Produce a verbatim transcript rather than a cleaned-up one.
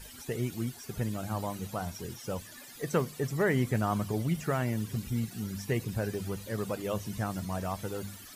six to eight weeks, depending on how long the class is. So it's a it's very economical. We try and compete and stay competitive with everybody else in town that might offer those